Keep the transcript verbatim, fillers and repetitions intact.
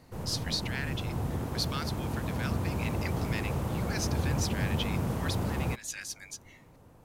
For strategy, responsible for developing and implementing U S defense strategy, force planning and assessments,